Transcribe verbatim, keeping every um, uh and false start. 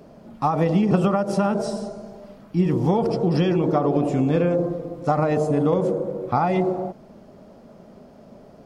Ավելի հզորացած իր ողջ ուժերն ու կարողությունները ծառայեցնելով հայ